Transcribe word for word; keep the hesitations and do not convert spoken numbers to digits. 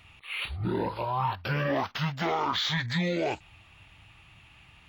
Ох, ты дальше идет!